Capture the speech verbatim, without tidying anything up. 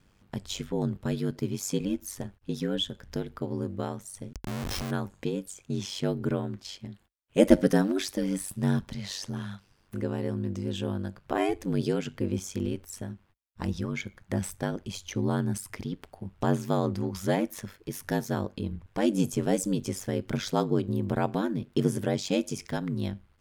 Отчего он поет и веселится, ежик только улыбался и начинал петь еще громче. «Это потому, что весна пришла», — говорил медвежонок, — «поэтому ежик и веселится». А ежик достал из чулана скрипку, позвал двух зайцев и сказал им: «Пойдите, возьмите свои прошлогодние барабаны и возвращайтесь ко мне».